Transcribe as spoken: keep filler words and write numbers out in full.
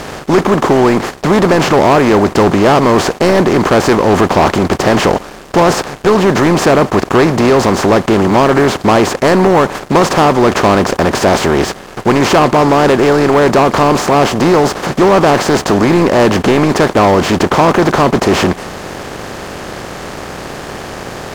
liquid cooling, three-dimensional audio with Dolby Atmos, and impressive overclocking potential. Plus, build your dream setup with great deals on select gaming monitors, mice, and more must-have electronics and accessories. When you shop online at alienware dot com slash deals, you'll have access to leading-edge gaming technology to conquer the competition